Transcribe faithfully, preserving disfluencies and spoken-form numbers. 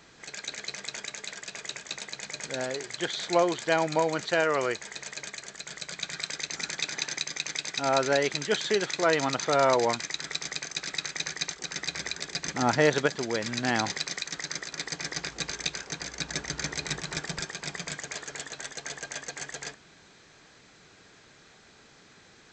Uh, it just slows down momentarily. Uh, there you can just see the flame on the far one. Uh, here's a bit of wind now.